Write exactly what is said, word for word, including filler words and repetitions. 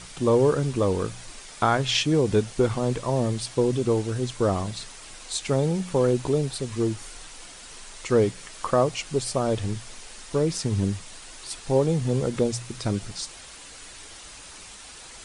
lower and lower, eyes shielded behind arms folded over his brows, straining for a glimpse of Ruth. Drake crouched beside him, bracing him, supporting him against the tempest.